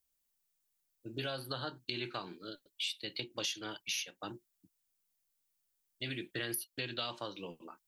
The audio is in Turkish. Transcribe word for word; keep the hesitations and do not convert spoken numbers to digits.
Biraz daha delikanlı, işte tek başına iş yapan, ne bileyim prensipleri daha fazla olan.